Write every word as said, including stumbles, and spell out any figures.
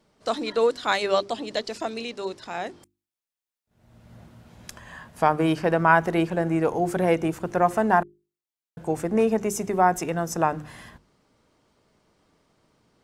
Toch niet doodgaan, je wilt toch niet dat je familie doodgaat? Vanwege de maatregelen die de overheid heeft getroffen naar de COVID negentien situatie in ons land